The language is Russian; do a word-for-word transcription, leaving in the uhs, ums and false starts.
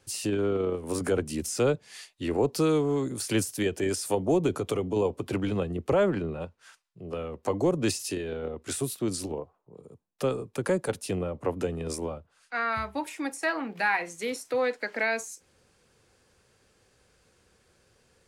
возгордиться. И вот вследствие этой свободы, которая была употреблена неправильно, да, по гордости присутствует зло. Т- такая картина оправдания зла. А, в общем и целом, да, здесь стоит как раз